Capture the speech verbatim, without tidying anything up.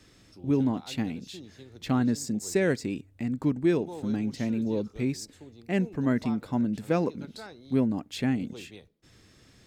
will not change. China's sincerity and goodwill for maintaining world peace and promoting common development will not change.